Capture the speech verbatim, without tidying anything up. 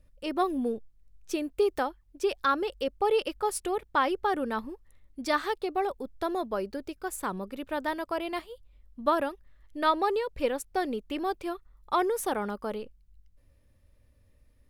ଏବଂ ମୁଁ ଚିନ୍ତିତ ଯେ ଆମେ ଏପରି ଏକ ଷ୍ଟୋର୍ ପାଇପାରୁନାହୁଁ ଯାହା କେବଳ ଉତ୍ତମ ବୈଦ୍ୟୁତିକ ସାମଗ୍ରୀ ପ୍ରଦାନ କରେ ନାହିଁ, ବରଂ ନମନୀୟ ଫେରସ୍ତ ନୀତି ମଧ୍ୟ ଅନୁସରଣ କରେ।